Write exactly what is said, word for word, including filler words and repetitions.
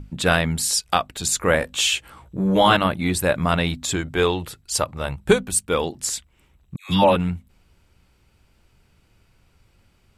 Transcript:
James up to scratch, why not use that money to build something purpose-built, modern,